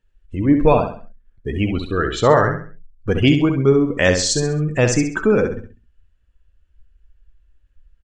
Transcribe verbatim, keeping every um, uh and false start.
He replied that he was very sorry, but he would move as soon as he could.